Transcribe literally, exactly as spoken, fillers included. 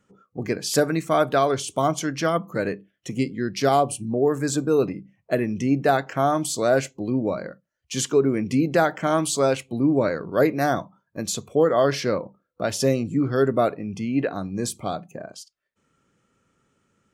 We'll get a seventy-five dollars sponsored job credit to get your jobs more visibility at Indeed.com slash Blue Wire. Just go to Indeed.com slash Blue Wire right now and support our show by saying you heard about Indeed on this podcast.